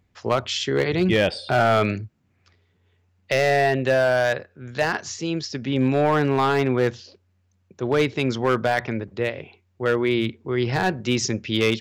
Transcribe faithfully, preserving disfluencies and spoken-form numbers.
fluctuating. Yes. Um, and uh, that seems to be more in line with the way things were back in the day, where we we had decent pH